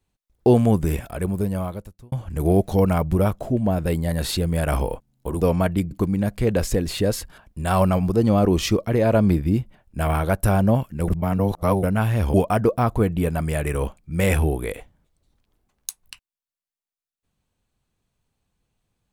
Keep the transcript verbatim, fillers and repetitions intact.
Ũmũthĩ arĩ mũthenya wa gatatũ nĩ gũgũkorwo na mbura kuma thaa inyanya cia mĩaraho, ũrugarĩ wa madigrii ikũmi na kenda Celsius, na ona mũthenya wa rũciũ arĩ aramithi na wa gatano nĩ gũkorwo na heho, andũ a kwendia na mĩarĩro mehũge.